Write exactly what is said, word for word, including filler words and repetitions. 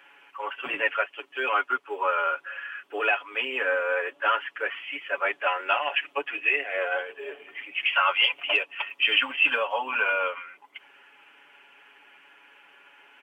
construire des infrastructures un peu pour, euh, pour l'armée. Euh, dans ce cas-ci, ça va être dans le Nord. Je ne peux pas tout dire euh, ce qui s'en vient. Puis, euh, je joue aussi le rôle... Euh,